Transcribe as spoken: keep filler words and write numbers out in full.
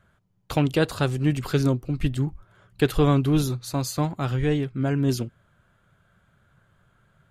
trente-quatre avenue du Président Pompidou, quatre-vingt-douze, cinq cents à Rueil-Malmaison